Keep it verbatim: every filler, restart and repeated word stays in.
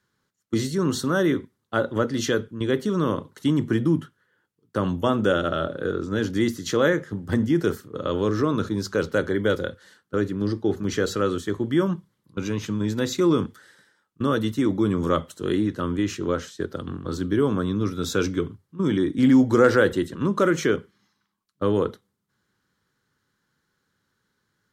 В позитивном сценарии, в отличие от негативного, к тебе не придут там банда, знаешь, двести человек, бандитов, вооруженных, и не скажут: так, ребята, давайте мужиков мы сейчас сразу всех убьем, женщин мы изнасилуем, ну, а детей угоним в рабство, и там вещи ваши все там заберем, а не нужно сожгем. Ну, или, или угрожать этим. Ну, короче, вот.